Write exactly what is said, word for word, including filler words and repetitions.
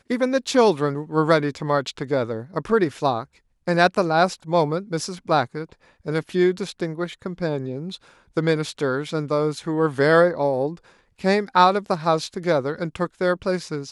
Even the children were ready to march together, a pretty flock, and at the last moment Missus Blackett and a few distinguished companions, the ministers and those who were very old, came out of the house together and took their places.